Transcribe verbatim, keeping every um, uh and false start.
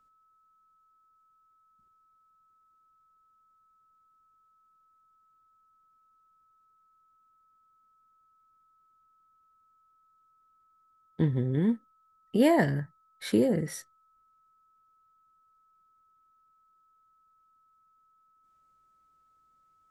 Mm-hmm. Yeah, she is.